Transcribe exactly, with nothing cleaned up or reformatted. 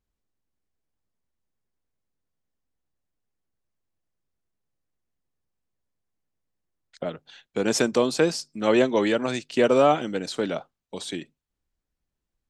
Claro. Pero en ese entonces no habían gobiernos de izquierda en Venezuela, ¿o sí?